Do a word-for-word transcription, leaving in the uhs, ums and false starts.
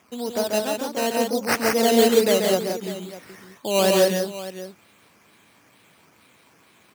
होता था ना, तो बुक्स वगैरह लेके बैठ जाती थी। और